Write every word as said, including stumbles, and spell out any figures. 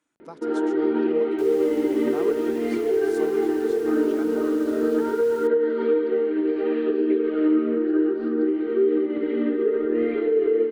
That is true. Nowadays, soldiers and generals.